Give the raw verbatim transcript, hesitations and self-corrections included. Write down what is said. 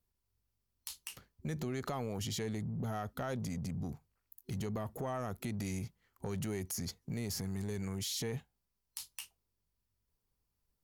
Nítorí káwọn òṣìṣẹ́ lè gba káàdì ìdìbò, ìjọba Kwara kéde ọjọ́ Ẹtì ní ìsinmi lẹ́nu iṣẹ́.